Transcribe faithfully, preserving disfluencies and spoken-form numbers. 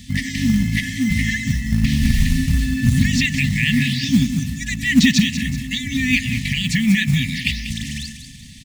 Visit the Random Loop with Adventure Time, only on Cartoon Network.